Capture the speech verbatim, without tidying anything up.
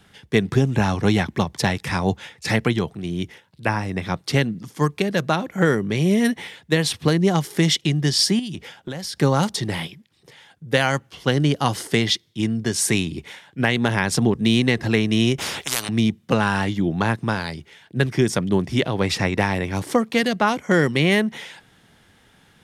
เป็นเพื่อนเราเราอยากปลอบใจเขาใช้ประโยคนี้ได้นะครับเช่น forget about her man there's plenty of fish in the sea let's go out tonight there are plenty of fish in the sea ในมหาสมุทรนี้ในทะเลนี้ยังมีปลาอยู่มากมายนั่นคือสำนวนที่เอาไว้ใช้ได้นะครับ forget about her man